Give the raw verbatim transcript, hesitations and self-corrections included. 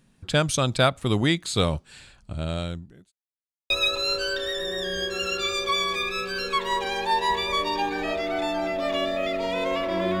Temps on tap for the week, so uh,